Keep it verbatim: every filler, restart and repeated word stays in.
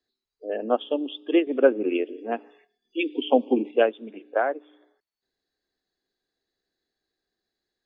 É, nós somos treze brasileiros, né? Cinco são policiais militares.